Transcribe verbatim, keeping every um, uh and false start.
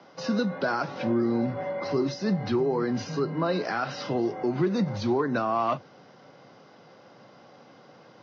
to the bathroom, close the door, and slip my asshole over the doorknob.